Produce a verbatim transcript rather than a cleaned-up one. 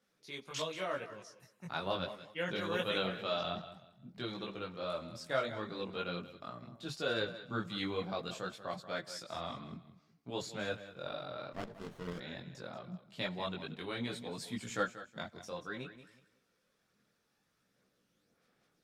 to promote your articles. I love it. You're doing terrific. A little bit of uh, doing a little bit of um, scouting work, a little bit of um, just a review of how the Sharks prospects, um, Will Smith, uh, and um, Cam Lund have been doing, as well as future Shark Macklin Celebrini.